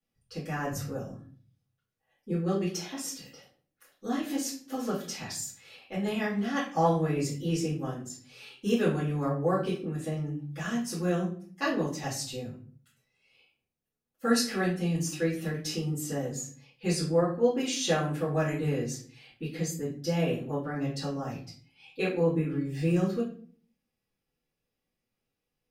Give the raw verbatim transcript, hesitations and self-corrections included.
to God's will. You will be tested. Life is full of tests, and they are not always easy ones. Even when you are working within God's will, God will test you. First Corinthians three thirteen says, his work will be shown for what it is, because the day will bring it to light. It will be revealed with